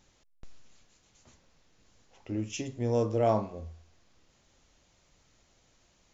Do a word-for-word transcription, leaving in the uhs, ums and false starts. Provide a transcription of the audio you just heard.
включить мелодраму